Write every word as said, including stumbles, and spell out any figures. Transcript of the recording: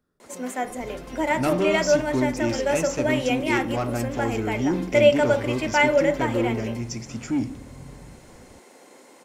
आत्मसात झाले. घरात झोपलेला दोन वर्षाचा मुलगा सखुबाई यांनी आगीत घुसून बाहेर काढला तर एका बकरीचे पाय ओढत बाहेर आणले.